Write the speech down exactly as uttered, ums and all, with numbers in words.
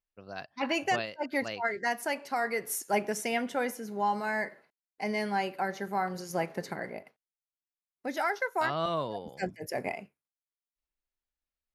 of that. I think that's but, like your like, target. That's like Target's, like the Sam Choice is Walmart, and then like Archer Farms is like the Target. Which Archer Farms, oh, that's okay.